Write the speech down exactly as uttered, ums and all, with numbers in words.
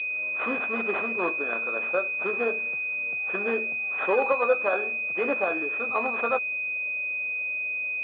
Hiç büyük bir şey unutmayın arkadaşlar. Çünkü şimdi soğuk havada terli, gene terliyorsun ama bu sefer